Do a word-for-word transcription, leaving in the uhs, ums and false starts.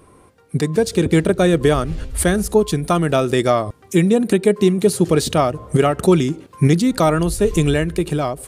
दिग्गज क्रिकेटर का यह बयान फैंस को चिंता में डाल देगा। इंडियन क्रिकेट टीम के सुपरस्टार विराट कोहली निजी कारणों से इंग्लैंड के खिलाफ